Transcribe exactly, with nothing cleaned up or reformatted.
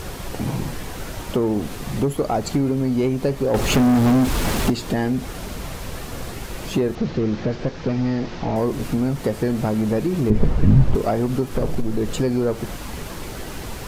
तो दोस्तों आज की वीडियो में यही था कि ऑप्शन में हम स्टैम्प शेयर को सेल कर सकते हैं और उसमें कैसे भागीदारी ले सकते हैं। तो आई होप दोस्तों आपको वीडियो अच्छी लगी और आपको